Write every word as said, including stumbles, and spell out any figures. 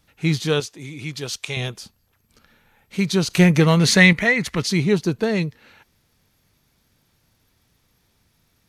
He's just, he, he just can't, he just can't get on the same page. But see, here's the thing.